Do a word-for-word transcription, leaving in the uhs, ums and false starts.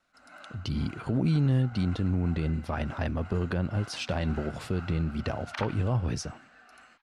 Die Ruine diente nun den Weinheimer Bürgern als Steinbruch für den Wiederaufbau ihrer Häuser.